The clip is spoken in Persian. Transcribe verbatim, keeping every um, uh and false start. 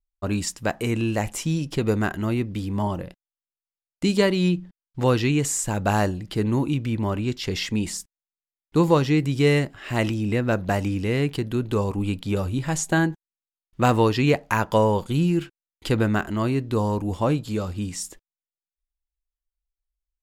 است و علتی که به معنای بیماره. دیگری واژه سبل که نوعی بیماری چشمی است. دو واژه دیگه حلیله و بلیله که دو داروی گیاهی هستند و واژه عقاقیر که به معنای داروهای گیاهی است.